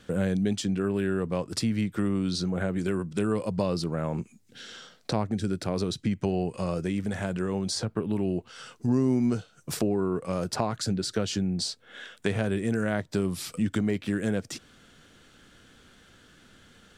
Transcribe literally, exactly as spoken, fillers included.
I had mentioned earlier about the T V crews and what have you. There were there were a buzz around talking to the Tazos people. Uh, they even had their own separate little room for uh, talks and discussions. They had an interactive, you can make your N F T